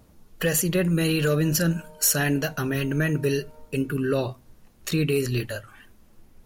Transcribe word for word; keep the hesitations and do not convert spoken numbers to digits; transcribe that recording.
President Mary Robinson signed the amendment bill into law three days later.